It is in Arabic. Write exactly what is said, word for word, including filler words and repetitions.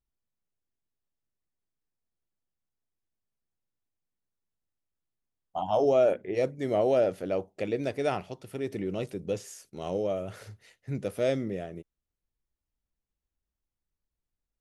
ما هو يا ابني، ما هو ف- لو اتكلمنا كده هنحط فرقة اليونايتد بس، ما هو انت فاهم يعني.